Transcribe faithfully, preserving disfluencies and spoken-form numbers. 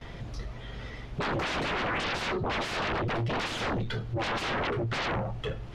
Subito, subito,